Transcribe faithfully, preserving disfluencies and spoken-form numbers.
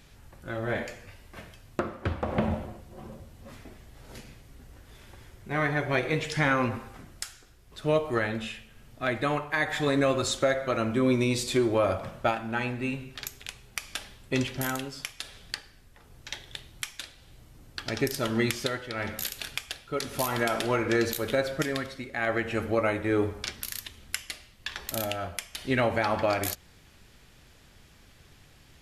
All right. Now I have my inch pound torque wrench. I don't actually know the spec, but I'm doing these to uh, about ninety inch pounds. I did some research and I couldn't find out what it is, but that's pretty much the average of what I do, uh, you know, valve body.